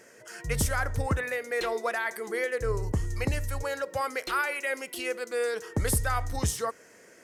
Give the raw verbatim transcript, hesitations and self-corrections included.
They try to pull the limit on what I can really do. Man, if it went up on me, I ain't me capable. Me stop push drop.